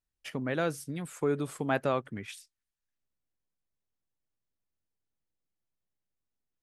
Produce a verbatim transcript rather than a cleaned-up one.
Acho que o melhorzinho foi o do Fullmetal Alchemist.